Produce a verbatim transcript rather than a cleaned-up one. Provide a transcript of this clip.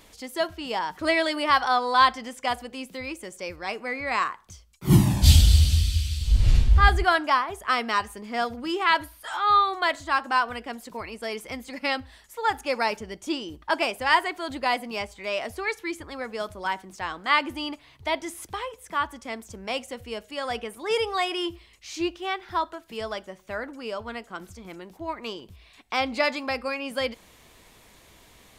to Sophia. Clearly we have a lot to discuss with these three, so stay right where you're at. How's it going, guys? I'm Madison Hill. We have so much to talk about when it comes to Kourtney's latest Instagram, so let's get right to the tea. Okay, so as I filled you guys in yesterday, a source recently revealed to Life and Style magazine that despite Scott's attempts to make Sophia feel like his leading lady, she can't help but feel like the third wheel when it comes to him and Kourtney. And judging by Kourtney's latest